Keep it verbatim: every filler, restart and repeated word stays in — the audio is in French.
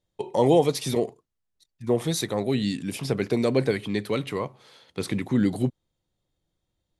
En gros, en fait, ce qu'ils ont, ce qu'ils ont fait, c'est qu'en gros, ils- le film s'appelle Thunderbolt avec une étoile, tu vois. Parce que du coup, le groupe